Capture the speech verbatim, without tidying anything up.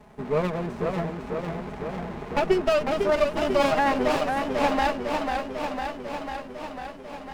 I think they just want to see the um, come up, come up, come up, come up, come up.